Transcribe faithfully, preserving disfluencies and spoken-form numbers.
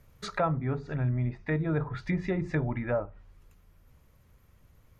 Cambios en el Ministerio de Justicia y Seguridad.